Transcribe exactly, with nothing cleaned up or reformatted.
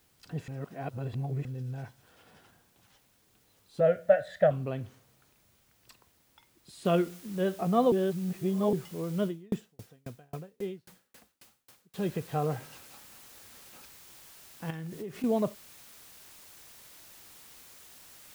if they're out, but there's more vision in there. So that's scumbling. So there's another you know, or another useful thing about it is take a colour, and if you want to